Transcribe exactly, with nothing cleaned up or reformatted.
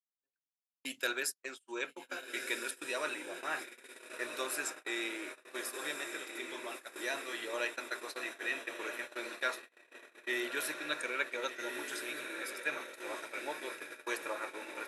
y tal vez en su época el que no estudiaba le iba mal. Entonces, eh, pues obviamente los tiempos van cambiando y ahora hay tanta cosa diferente. Por ejemplo, en mi caso, eh, yo sé que una carrera que ahora te da mucho es en ingeniería de sistemas, pues trabajas remoto, puedes trabajar con un